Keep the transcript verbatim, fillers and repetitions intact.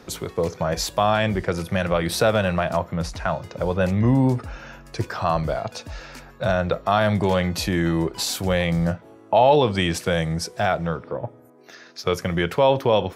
with both my spine because it's mana value seven and my alchemist talent. I will then move to combat. And I am going to swing all of these things at Nerd Girl. So that's gonna be a twelve, twelve,